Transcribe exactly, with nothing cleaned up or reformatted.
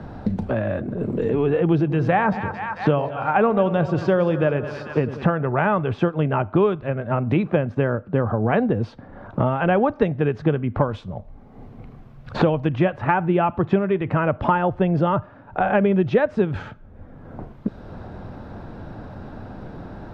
And it was, it was a disaster. So I don't know necessarily that it's it's turned around. They're certainly not good, and on defense they're they're horrendous. Uh, and I would think that it's going to be personal. So if the Jets have the opportunity to kind of pile things on, I mean, the Jets have